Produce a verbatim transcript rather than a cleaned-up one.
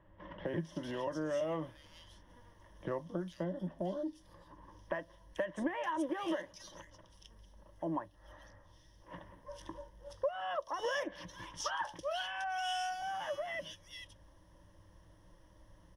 Taste of the order of Gilbert Van Horn? That's, that's me, I'm Gilbert. Oh my. Woo, I'm rich! Woo, I'm rich!